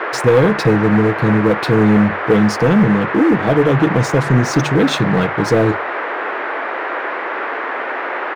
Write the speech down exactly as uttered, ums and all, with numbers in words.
there to the more kind of reptilian brainstem and like, ooh, how did I get myself in this situation? Like, was I